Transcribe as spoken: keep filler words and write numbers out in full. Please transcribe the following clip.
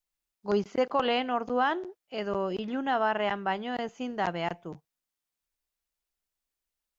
Goizeko lehen orduan edo ilunabarrean baino ezin da behatu.